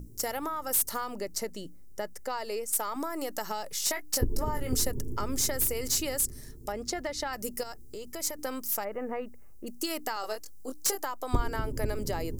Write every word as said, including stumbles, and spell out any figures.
चरमावस्थां गच्छति। तत्काले सामान्यतः षट्चत्वारिंशत् अंश सेल्सियस् पञ्चदशाधिक एकशतं फ़ैरन्हैट् इत्येतावत् उच्चतापमानाङ्कनं जायते।